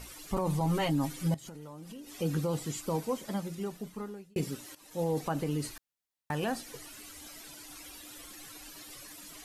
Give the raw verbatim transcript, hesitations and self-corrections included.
Προδομένο Μεσολόγγι, εκδόσεις Τόπος, ένα βιβλίο που προλογίζει ο Παντελής Κάλλας.